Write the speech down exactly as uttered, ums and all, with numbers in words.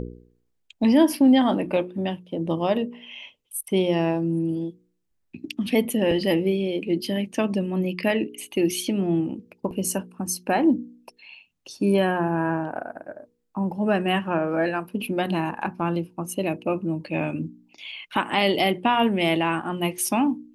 J'ai un souvenir en école primaire qui est drôle. C'est euh, en fait euh, j'avais le directeur de mon école, c'était aussi mon professeur principal, qui a en gros ma mère, euh, elle a un peu du mal à, à parler français, la pauvre, donc euh, enfin elle, elle parle mais elle a un accent.